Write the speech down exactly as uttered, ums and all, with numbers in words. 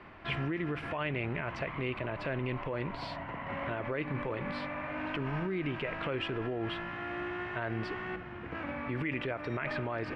just really refining our technique and our turning in points and our braking points to really get close to the walls. And you really do have to maximize